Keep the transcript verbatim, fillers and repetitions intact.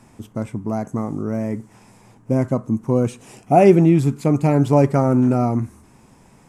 special Black Mountain rag. Back up and push. I even use it sometimes like on um,